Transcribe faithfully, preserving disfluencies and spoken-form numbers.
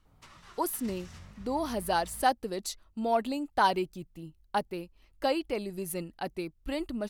ਉਸ ਨੇ ਦੋ ਹਜ਼ਾਰ ਸੱਤ ਵਿੱਚ ਮਾਡਲਿੰਗ ਤਾਰੇ ਕੀਤੀ ਅਤੇ ਕਈ ਟੈਲੀਵਿਜ਼ਨ ਅਤੇ ਪ੍ਰਿੰਟ